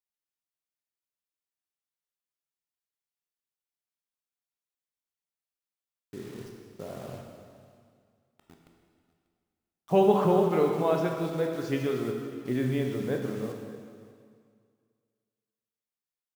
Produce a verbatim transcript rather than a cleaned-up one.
¿Cómo, cómo? Pero ¿cómo va a ser dos metros si ellos, ellos miden dos metros, ¿no?